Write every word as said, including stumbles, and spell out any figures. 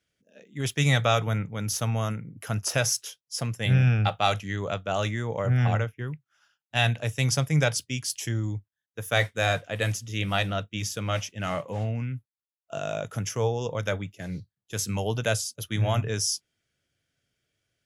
you were speaking about when when someone contests something mm. about you, a value or a mm. part of you. And I think something that speaks to the fact that identity might not be so much in our own uh, control, or that we can just mold it as, as we mm. want, is